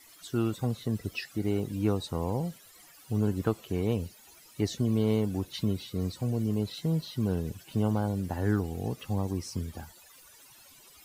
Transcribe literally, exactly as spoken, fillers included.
수 성신 대축일에 이어서 오늘 이렇게 예수님의 모친이신 성모님의 신심을 기념하는 날로 정하고 있습니다.